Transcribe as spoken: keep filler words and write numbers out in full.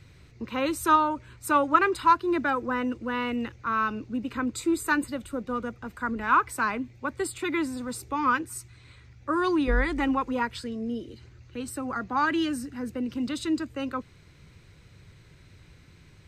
Okay, so so what I'm talking about when when um, we become too sensitive to a buildup of carbon dioxide, what this triggers is a response earlier than what we actually need. Okay, so our body is has been conditioned to think, okay,